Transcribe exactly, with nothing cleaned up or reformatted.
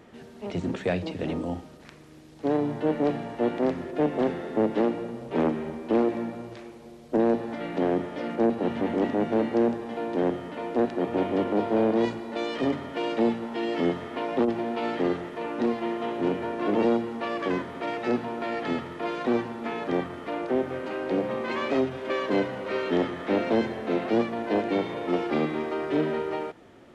It isn't creative anymore.